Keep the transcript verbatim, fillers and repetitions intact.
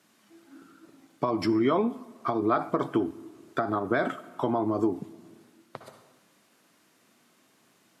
Pel juliol, el blat per tu, tant el verd com el madur.